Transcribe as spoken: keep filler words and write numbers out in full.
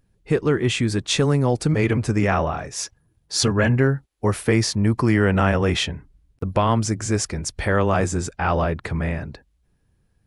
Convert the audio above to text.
Hitler issues a chilling ultimatum to the Allies: surrender or face nuclear annihilation. The bomb's existence paralyzes Allied command.